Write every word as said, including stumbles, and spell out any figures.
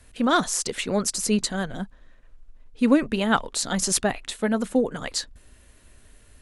He must, if she wants to see Turner. He won't be out, I suspect, for another fortnight.